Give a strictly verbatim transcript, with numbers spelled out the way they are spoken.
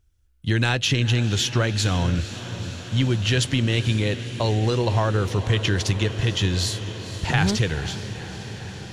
You're not changing the strike zone. You would just be making it a little harder for pitchers to get pitches past mm-hmm. hitters.